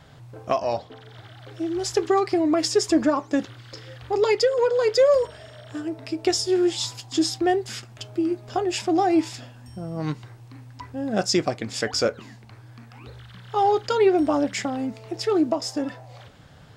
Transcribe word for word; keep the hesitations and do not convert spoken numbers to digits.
Uh-oh. It must have broken when my sister dropped it. What'll I do? What'll I do? I guess it was just meant to be punished for life. Um, eh, let's see if I can fix it. Oh, don't even bother trying. It's really busted.